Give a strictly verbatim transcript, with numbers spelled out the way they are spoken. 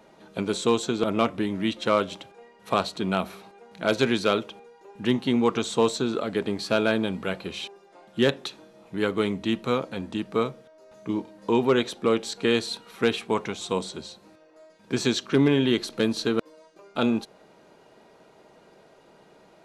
and the sources are not being recharged fast enough. As a result, drinking water sources are getting saline and brackish. Yet, we are going deeper and deeper to overexploit scarce freshwater sources. This is criminally expensive and